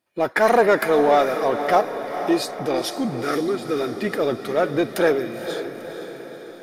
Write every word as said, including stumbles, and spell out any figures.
La càrrega creuada al cap és de l'escut d'armes de l'antic Electorat de Trèveris.